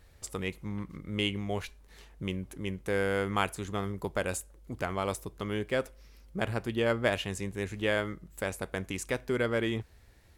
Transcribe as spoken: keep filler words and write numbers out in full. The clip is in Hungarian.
Még, még most, mint, mint uh, márciusban, amikor Perez után választottam őket, mert hát ugye versenyszinten is ugye Verstappen tíz kettőre veri,